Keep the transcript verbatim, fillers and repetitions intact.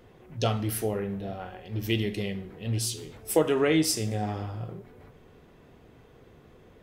done before in the in the video game industry. For the racing, uh,